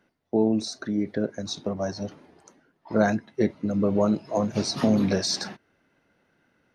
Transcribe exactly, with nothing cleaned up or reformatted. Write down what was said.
Pole's creator and supervisor, ranked it number one on his own list.